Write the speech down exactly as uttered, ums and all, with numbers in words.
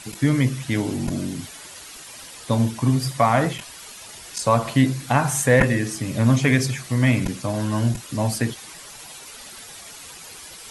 o filme que o Tom Cruise faz, só que a série, assim, eu não cheguei a assistir o filme ainda, então não, não sei.